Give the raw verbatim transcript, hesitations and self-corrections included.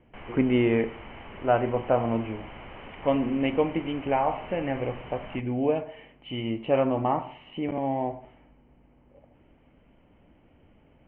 quindi la riportavano giù. Con, nei compiti in classe ne avrò fatti due, ci, c'erano massimo